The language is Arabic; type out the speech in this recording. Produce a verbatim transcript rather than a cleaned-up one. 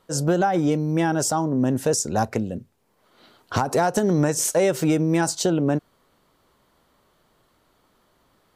زبلا يميانساون منفس لاكلن هاتياتن مصيف يمياسچل من